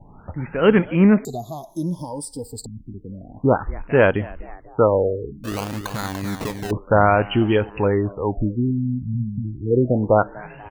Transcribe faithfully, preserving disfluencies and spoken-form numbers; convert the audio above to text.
De er stadig den eneste, der har in-house til at forstå det. Ja, det er de. Så Long Time, der er Juvia's Place, O P V, hvad er det den der?